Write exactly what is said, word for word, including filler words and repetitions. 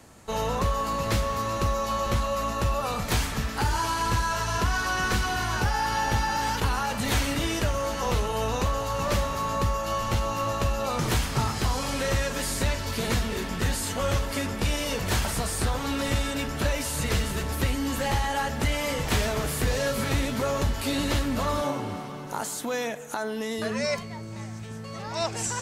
I swear I live.